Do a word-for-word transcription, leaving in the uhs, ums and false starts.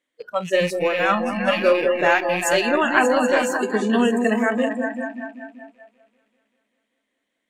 It comes in four now. I'm going to go back and say, you know what, I love this, because you know what is going to happen?